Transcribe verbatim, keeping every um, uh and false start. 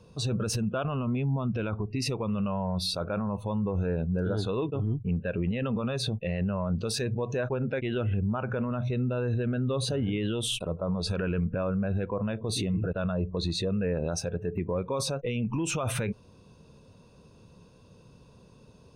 Se presentaron lo mismo ante la justicia cuando nos sacaron los fondos de, del gasoducto, uh-huh. intervinieron con eso. Eh, no, entonces vos te das cuenta que ellos les marcan una agenda desde Mendoza y ellos, tratando de ser el empleado del mes de Cornejo, siempre están a disposición de, de hacer este tipo de cosas e incluso afectar